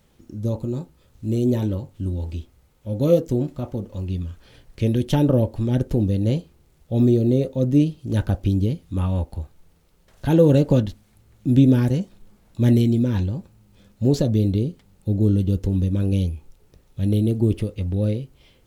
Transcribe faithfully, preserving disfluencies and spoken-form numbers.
dhok no ne nyalo luwogi. Ogoyo thum kapod ongima. Kendo chandruok mar thumbe ne omiyo ne odhi nyaka pinje maoko. Kaluwore kod mbi mare maneni malo, Musa bende ogolo jothumbe mang'eny manene gocho e bwoye